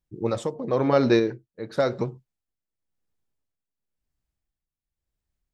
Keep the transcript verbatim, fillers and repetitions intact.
Una sopa normal de, exacto.